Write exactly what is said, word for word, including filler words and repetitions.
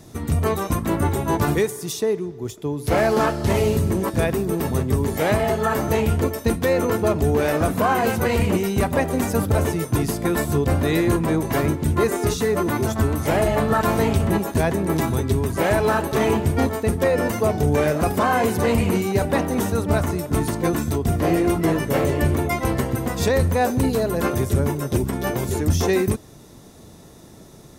Esse cheiro gostoso ela tem, um carinho manhoso ela tem, o tempero do amor ela faz bem, e aperta em seus braços e diz que eu sou teu, meu bem. Esse cheiro gostoso ela tem, um carinho manhoso ela tem, o tempero do amor ela faz bem, e aperta em seus braços e diz que eu sou teu, meu bem. Chega me eletrizando com seu cheiro.